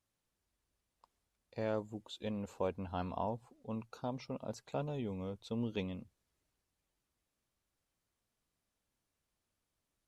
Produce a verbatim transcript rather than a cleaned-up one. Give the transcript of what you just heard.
Er wuchs in Freudenheim auf und kam schon als kleiner Junge zum Ringen.